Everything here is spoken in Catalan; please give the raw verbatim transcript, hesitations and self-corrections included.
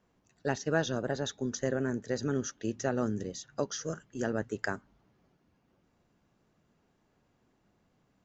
Les seves obres es conserven en tres manuscrits a Londres, Oxford i el Vaticà.